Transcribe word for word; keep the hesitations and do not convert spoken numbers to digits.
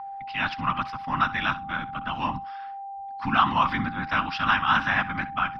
קריית שמונה בצפון עד אילת בדרום, כולם אוהבים את בית"ר ירושלים, אז היה באמת באג